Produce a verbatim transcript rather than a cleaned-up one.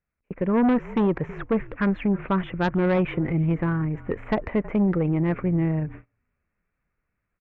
He could almost see the swift answering flash of admiration in his eyes that set her tingling in every nerve.